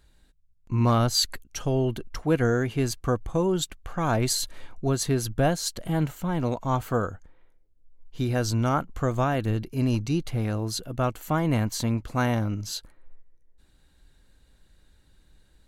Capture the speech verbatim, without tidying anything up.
Musk told Twitter his proposed price was his best and final offer. He has not provided any details about financing plans.